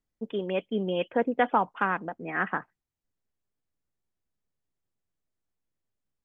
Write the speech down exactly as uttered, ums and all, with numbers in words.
กี่เมตรกี่เมตรเพื่อที่จะสอบผ่านแบบเนี้ยค่ะ